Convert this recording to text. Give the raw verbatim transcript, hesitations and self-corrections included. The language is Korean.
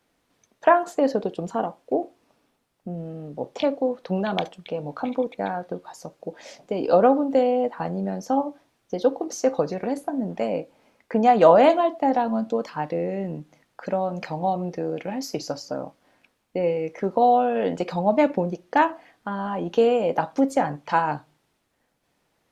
프랑스에서도 좀 살았고, 음, 뭐 태국, 동남아 쪽에 뭐 캄보디아도 갔었고, 근데 여러 군데 다니면서 이제 조금씩 거주를 했었는데, 그냥 여행할 때랑은 또 다른 그런 경험들을 할 수 있었어요. 네, 그걸 이제 경험해 보니까, 아, 이게 나쁘지 않다.